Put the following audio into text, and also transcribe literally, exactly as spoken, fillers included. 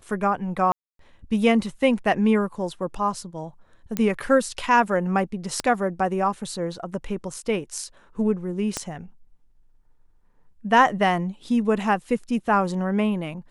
forgotten god, began to think that miracles were possible, that the accursed cavern might be discovered by the officers of the Papal States, who would release him. That then he would have fifty thousand remaining,